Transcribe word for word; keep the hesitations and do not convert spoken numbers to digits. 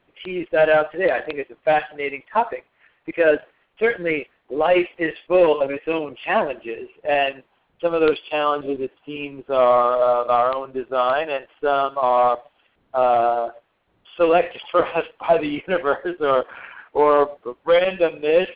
tease that out today. I think it's a fascinating topic because certainly life is full of its own challenges, and some of those challenges, it seems, are of our own design, and some are uh, selected for us by the universe or or randomness